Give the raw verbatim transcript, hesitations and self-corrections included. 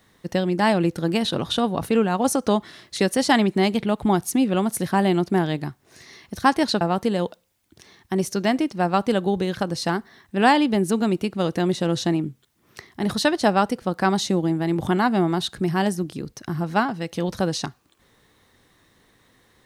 יותר מדי, או להתרגש, או לחשוב, או אפילו להרוס אותו, שיוצא שאני מתנהגת לא כמו עצמי, ולא מצליחה ליהנות מהרגע. התחלתי עכשיו, עברתי ל... אני סטודנטית, ועברתי לגור בעיר חדשה, ולא היה לי בן זוג אמיתי כבר יותר משלוש שנים. אני חושבת שעברתי כבר כמה שיעורים, ואני מוכנה וממש כמיהה לזוגיות, אהבה והיכרות חדשה.